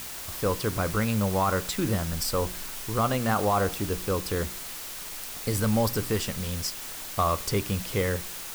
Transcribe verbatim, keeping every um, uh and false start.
filter by bringing the water to them. And so running that water through the filter is the most efficient means of taking care